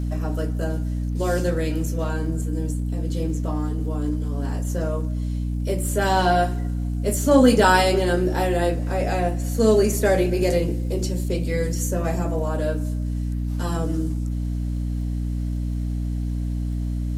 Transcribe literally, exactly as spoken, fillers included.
I have like the Lord of the Rings ones, and there's I have a James Bond one and all that. So it's uh, it's slowly dying, and I'm I, I, I slowly starting to get in, into figures. So I have a lot of um,